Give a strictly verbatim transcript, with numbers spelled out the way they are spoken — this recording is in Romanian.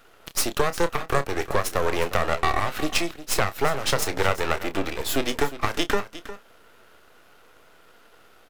Situată aproape de coasta orientală a Africii, se afla la șase grade latitudine sudică, adică